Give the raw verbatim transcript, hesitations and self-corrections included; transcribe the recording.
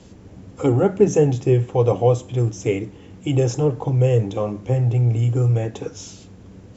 A representative for the hospital said it does not comment on pending legal matters.